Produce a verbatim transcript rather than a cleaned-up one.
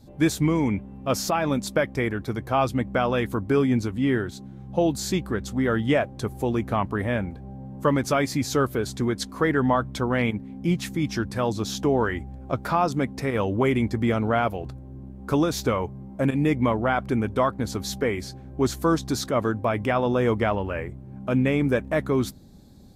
This moon, a silent spectator to the cosmic ballet for billions of years, holds secrets we are yet to fully comprehend. From its icy surface to its crater-marked terrain, each feature tells a story, a cosmic tale waiting to be unraveled. Callisto, an enigma wrapped in the darkness of space, was first discovered by Galileo Galilei, a name that echoes